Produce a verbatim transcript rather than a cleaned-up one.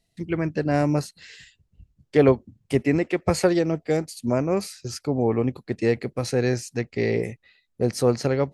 Simplemente nada más que lo que tiene que pasar ya no queda en tus manos. Es como lo único que tiene que pasar es de que el sol salga